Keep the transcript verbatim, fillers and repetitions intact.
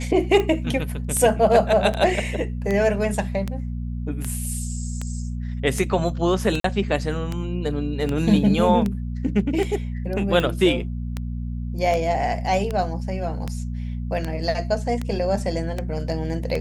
¿Qué pasó? ¿Te dio vergüenza ajena? Es que cómo pudo Selena fijarse en un, en un, en un niño. Era un Bueno, bebito. sigue. Ya, ya, ahí vamos, ahí vamos. Bueno, y la cosa es que luego a Selena le preguntan en una entrevista